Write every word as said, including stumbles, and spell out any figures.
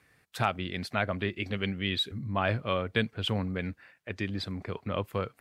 tager vi en snak om det, ikke nødvendigvis mig og den person, men at det ligesom kan åbne op for,